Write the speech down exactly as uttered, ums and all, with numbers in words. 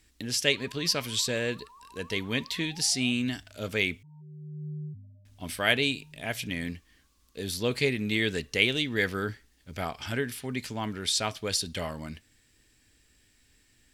In a statement, police officers said that they went to the scene of a on Friday afternoon. It was located near the Daly River, about one hundred forty kilometers southwest of Darwin.